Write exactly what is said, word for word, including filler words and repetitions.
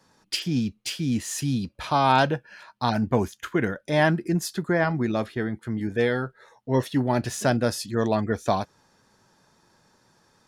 T T C Pod on both Twitter and Instagram. We love hearing from you there. Or if you want to send us your longer thoughts,